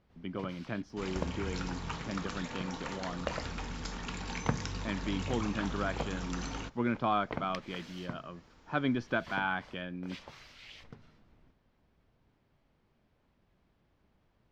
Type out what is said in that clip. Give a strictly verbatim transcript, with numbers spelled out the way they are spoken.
I've been going intensely and doing ten different things at once, and being pulled in ten directions. We're going to talk about the idea of having to step back and